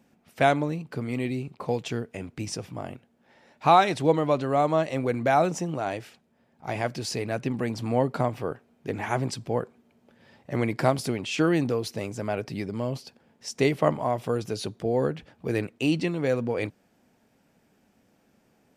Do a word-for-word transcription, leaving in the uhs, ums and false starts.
family, community, culture, and peace of mind. Hi, it's Wilmer Valderrama, and when balancing life, I have to say nothing brings more comfort than having support. And when it comes to ensuring those things that matter to you the most, State Farm offers the support with an agent available in